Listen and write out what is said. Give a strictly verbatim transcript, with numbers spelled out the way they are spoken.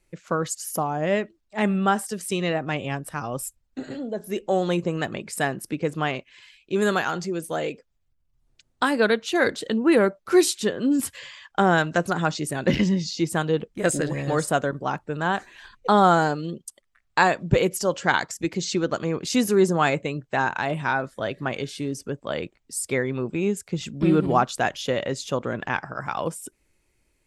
first saw it, I must have seen it at my aunt's house. That's the only thing that makes sense, because my, even though my auntie was like, I go to church and we are Christians. Um, that's not how she sounded. She sounded yes, it way is. more Southern Black than that. Um, I, but it still tracks, because she would let me, she's the reason why I think that I have like my issues with like scary movies, because we mm-hmm. would watch that shit as children at her house.